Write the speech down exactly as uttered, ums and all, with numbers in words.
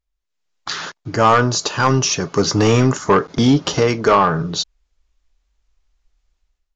Garnes Township was named for E. K. Garnes.